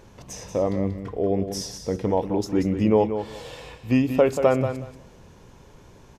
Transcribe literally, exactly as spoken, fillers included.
Ähm, und dann können wir auch loslegen. Dino, wie fällt dein